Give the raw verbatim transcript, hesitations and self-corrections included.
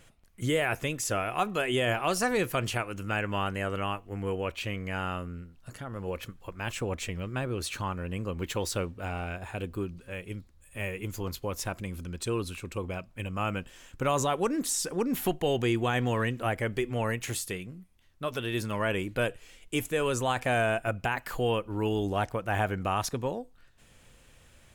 Yeah, I think so. I, but yeah, I was having a fun chat with a mate of mine the other night when we were watching, um, I can't remember what, what match we were watching, but maybe it was China and England, which also uh, had a good uh, in, uh, influence what's happening for the Matildas, which we'll talk about in a moment. But I was like, wouldn't wouldn't football be way more, in, like a bit more interesting? Not that it isn't already, but if there was like a, a backcourt rule like what they have in basketball.